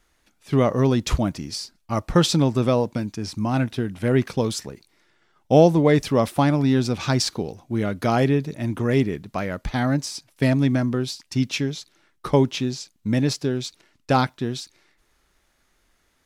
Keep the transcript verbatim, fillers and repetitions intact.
through our early twenties, our personal development is monitored very closely. All the way through our final years of high school, we are guided and graded by our parents, family members, teachers, coaches, ministers, doctors,